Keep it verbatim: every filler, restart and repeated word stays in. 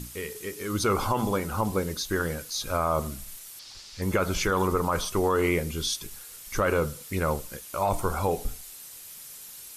it, it was a humbling, humbling experience. Um, and got to share a little bit of my story and just try to, you know, offer hope